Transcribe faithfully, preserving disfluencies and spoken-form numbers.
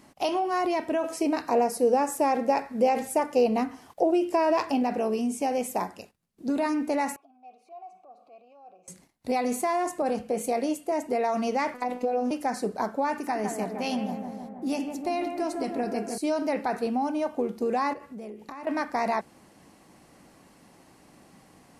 en un área próxima a la ciudad sarda de Arsakena, ubicada en la provincia de Sake. Durante las inmersiones posteriores realizadas por especialistas de la Unidad Arqueológica Subacuática de Cerdeña y expertos de protección del patrimonio cultural del Arma Carabina,